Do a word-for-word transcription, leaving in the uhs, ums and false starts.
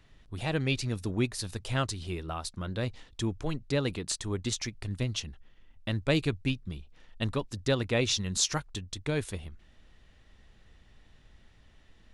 We had a meeting of the Whigs of the county here last Monday to appoint delegates to a district convention, and Baker beat me and got the delegation instructed to go for him.